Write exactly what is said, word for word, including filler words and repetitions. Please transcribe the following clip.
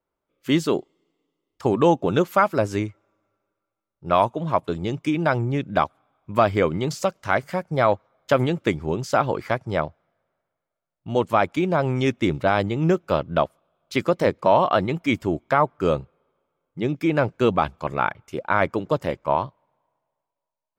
Ví dụ, thủ đô của nước Pháp là gì? Nó cũng học được những kỹ năng như đọc và hiểu những sắc thái khác nhau trong những tình huống xã hội khác nhau. Một vài kỹ năng như tìm ra những nước cờ độc chỉ có thể có ở những kỳ thủ cao cường. Những kỹ năng cơ bản còn lại thì ai cũng có thể có.